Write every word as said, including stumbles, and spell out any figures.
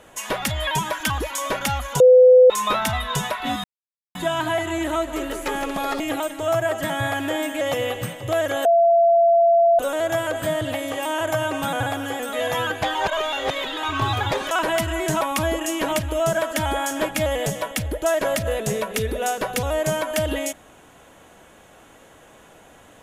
जहरी हो दिल से माली हो तोरा जान गे तोरा तोरा दिलिया रमान गे जहरी हो हरी हो तोरा जान गे तोरा दिली दिला तोरा दिली